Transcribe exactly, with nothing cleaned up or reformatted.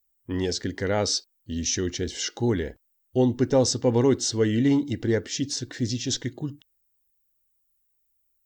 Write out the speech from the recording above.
Несколько раз, еще учась в школе, он пытался побороть свою лень и приобщиться к физической культуре.